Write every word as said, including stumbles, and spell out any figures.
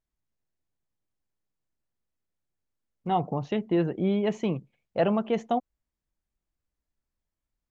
Não, com certeza. E assim, era uma questão